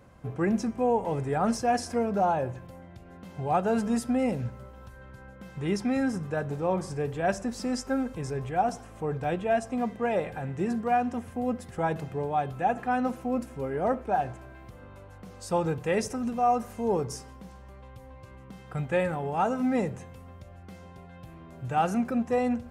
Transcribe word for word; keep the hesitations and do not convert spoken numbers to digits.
The principle of the ancestral diet. What does this mean? This means that the dog's digestive system is adjusted for digesting a prey, and this brand of food tries to provide that kind of food for your pet. So the taste of developed foods contain a lot of meat, doesn't contain